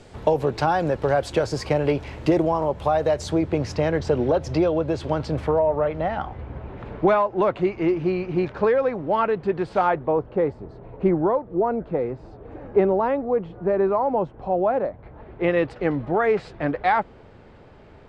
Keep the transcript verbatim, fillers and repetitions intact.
over time that perhaps Justice Kennedy did want to apply that sweeping standard, said, let's deal with this once and for all right now? Well, look, he, he, he clearly wanted to decide both cases. He wrote one case in language that is almost poetic in its embrace and affirmation